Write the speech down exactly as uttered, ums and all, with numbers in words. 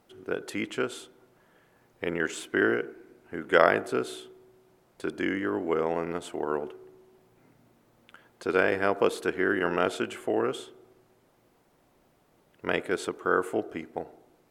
that teach us, and your Spirit who guides us to do your will in this world. Today, help us to hear your message for us. Make us a prayerful people.